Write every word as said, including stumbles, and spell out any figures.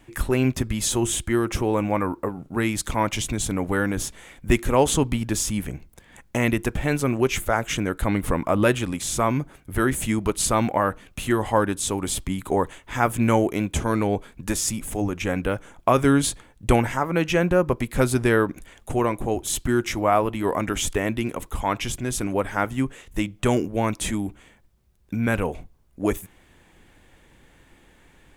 claim to be so spiritual and want to raise consciousness and awareness, they could also be deceiving. And it depends on which faction they're coming from. Allegedly, some, very few, but some are pure-hearted, so to speak, or have no internal deceitful agenda. Others don't have an agenda, but because of their quote-unquote spirituality or understanding of consciousness and what have you, they don't want to meddle with